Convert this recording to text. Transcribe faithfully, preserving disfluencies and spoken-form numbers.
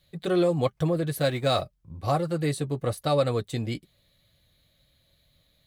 చరిత్రలో మొట్టమొదటిసారిగా భారతదేశపు ప్రస్తావన వచ్చింది.